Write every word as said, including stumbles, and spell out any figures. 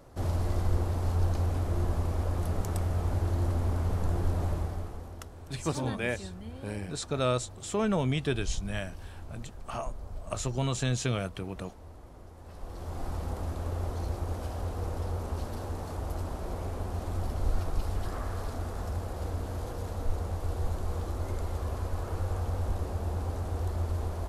できますもんね。ですからそういうのを見てですね、あ、あそこの先生がやってることは